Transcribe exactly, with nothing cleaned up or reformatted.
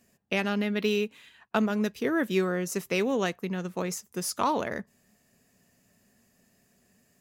anonymity among the peer reviewers if they will likely know the voice of the scholar.